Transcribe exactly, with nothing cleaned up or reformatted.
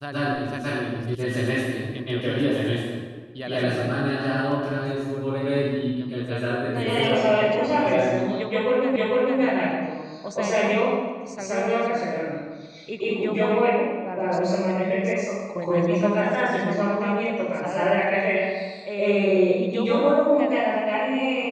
Sale, sale, sí, es celeste, en en teoría es celeste. Y a Y la a la semana semana ya ya otra vez volver y y empezar de Pero, o sea, cero. tú sabes, Y yo yo vuelvo y vuelvo yo gano. vuelvo y ganar. O O sea, sea, yo yo salgo de salgo de vacaciones vacaciones y y cu yo yo vuelvo, vuelvo, las las dos dos semanas semanas regreso con con el el mismo mismo cansancio, el mismo cansancio, el mismo agotamiento, agotamiento, cansada cansada de de la la carrera, carrera, eh, y eh, yo y yo vuelvo vuelvo como como que que a a tratar tratar de